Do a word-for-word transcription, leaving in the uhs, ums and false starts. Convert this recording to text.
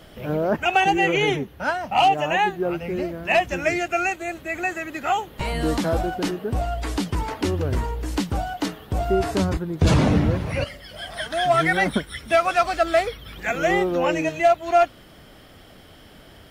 ना मैंने देखी। आओ चले ले चल रही है चल ले देख ले से भी दिखाओ। देखा दे चली तो तो भाई तेज कहाँ से निकाल रही है वो आगे में देखो देखो चल रही चल रही धुआं निकल लिया पूरा।